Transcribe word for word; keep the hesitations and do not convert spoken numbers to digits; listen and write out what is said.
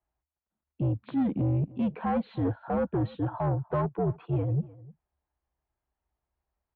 以至于一开始喝的时候都不甜。